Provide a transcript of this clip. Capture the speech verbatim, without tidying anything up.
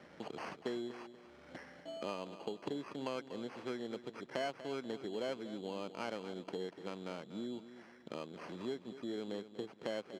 space, um, quotation mark, and this is where you're going to put your password, make it whatever you want. I don't really care because I'm not you. Um, this is your computer, make this password